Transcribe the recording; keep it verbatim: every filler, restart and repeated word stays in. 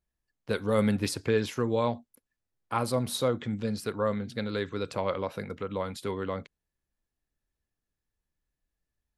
that Roman disappears for a while. As I'm so convinced that Roman's going to leave with a title, I think the Bloodline storyline